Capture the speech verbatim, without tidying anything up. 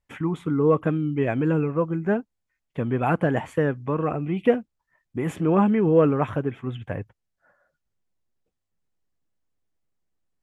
فلوسه اللي هو كان بيعملها للراجل ده كان بيبعتها لحساب بره امريكا باسم وهمي، وهو اللي راح خد الفلوس بتاعتها.